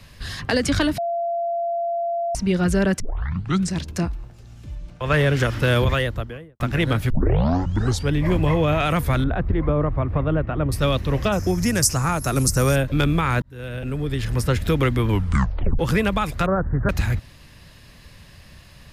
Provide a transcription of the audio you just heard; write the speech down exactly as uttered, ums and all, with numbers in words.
التي خلفت بغزارة زرت. وضعية رجعت وضعية طبيعية تقريبا. في بالنسبة لي اليوم هو رفع الأتربة ورفع الفضلات على مستوى الطرقات، وبدينا إصلاحات على مستوى من معهد نموذج خمسة عشر أكتوبر، وخذينا بعض القرارات في فتح